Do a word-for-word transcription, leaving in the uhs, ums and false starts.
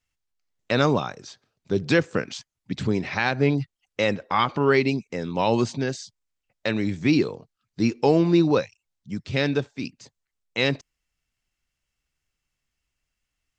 Analyze the difference between having and operating in lawlessness, and reveal the only way you can defeat anti